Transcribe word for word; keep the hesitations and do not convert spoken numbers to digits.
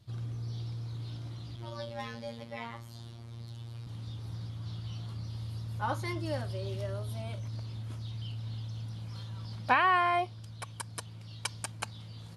rolling around in the grass. I'll send you a video of it. Bye.